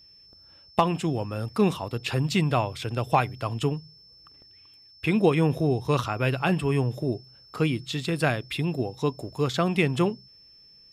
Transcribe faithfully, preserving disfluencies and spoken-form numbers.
帮助我们更好地沉浸到神的话语当中。苹果用户和海外的安卓用户可以直接在苹果和谷歌商店中